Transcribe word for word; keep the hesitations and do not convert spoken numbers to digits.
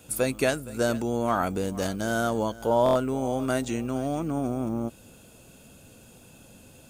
فكذبوا عبدنا وقالوا مجنون